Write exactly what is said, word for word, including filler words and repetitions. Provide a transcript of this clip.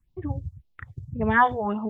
يا جماعة هو هو